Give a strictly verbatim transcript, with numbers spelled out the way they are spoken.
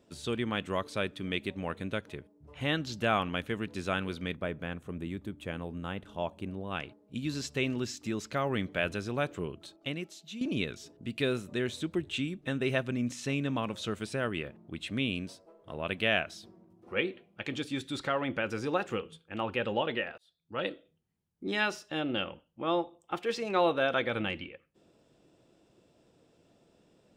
sodium hydroxide to make it more conductive. Hands down, my favorite design was made by Ben from the YouTube channel Nighthawk in Light. He uses stainless steel scouring pads as electrodes, and it's genius because they're super cheap and they have an insane amount of surface area, which means a lot of gas. Great, I can just use two scouring pads as electrodes and I'll get a lot of gas, right? Yes and no. Well, after seeing all of that, I got an idea.